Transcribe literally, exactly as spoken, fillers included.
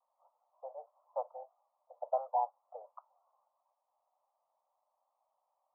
The next step is the kettle box take.